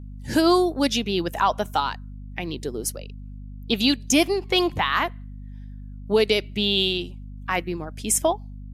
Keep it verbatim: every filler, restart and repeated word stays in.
Who would you be without the thought, I need to lose weight? If you didn't think that, would it be, I'd be more peaceful?